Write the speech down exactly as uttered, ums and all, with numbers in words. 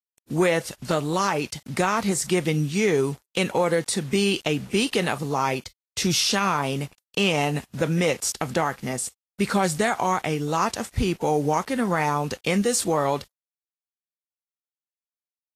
with the light God has given you in order to be a beacon of light to shine in the midst of darkness. Because there are a lot of people walking around in this world